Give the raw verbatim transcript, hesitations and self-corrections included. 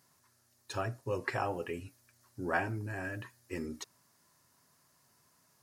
Type locality: Ramnad in